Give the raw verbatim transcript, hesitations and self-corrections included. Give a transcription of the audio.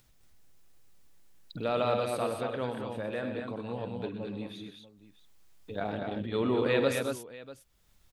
لا لا، بس على فكرة هم فعليا بيقارنوها بالمالديفز. يعني بيقولوا هي بس